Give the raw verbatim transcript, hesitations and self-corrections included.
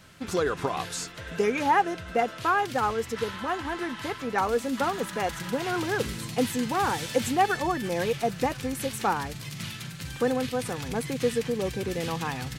Player props. There you have it. Bet five dollars to get one hundred fifty dollars in bonus bets, win or lose. And see why it's never ordinary at Bet three sixty-five. twenty-one plus only. Must be physically located in Ohio.